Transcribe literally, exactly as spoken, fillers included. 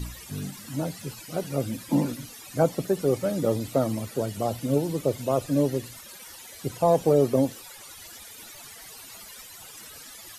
And that's just, that doesn't, that particular thing doesn't sound much like bossa nova, because bossa nova, the guitar players don't